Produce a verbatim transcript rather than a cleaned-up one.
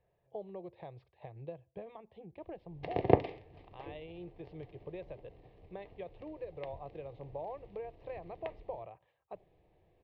om något hemskt händer. Behöver man tänka på det som barn? Nej, inte så mycket på det sättet. Men jag tror det är bra att redan som barn börja träna på att spara. Att